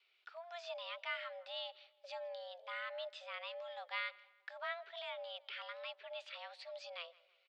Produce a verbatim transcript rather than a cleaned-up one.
खौ बुजिनाया गाहामदि जोंनि दा मिथिजानाय मुलुगा गोबां फोलेरनि थालांनायफोरनि सायाव सोमजिनाय।